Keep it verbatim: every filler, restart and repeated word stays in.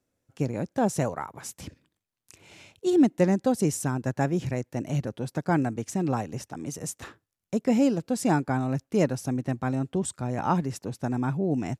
kirjoittaa seuraavasti. Ihmettelen tosissaan tätä vihreitten ehdotusta kannabiksen laillistamisesta. Eikö heillä tosiaankaan ole tiedossa, miten paljon tuskaa ja ahdistusta nämä huumeet